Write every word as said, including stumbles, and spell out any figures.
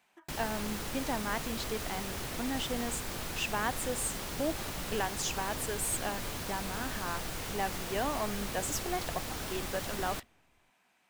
Ähm, hinter Martin steht ein wunderschönes, schwarzes, hochglanzschwarzes äh, Yamaha-Klavier, um das es vielleicht auch noch gehen wird im Laufe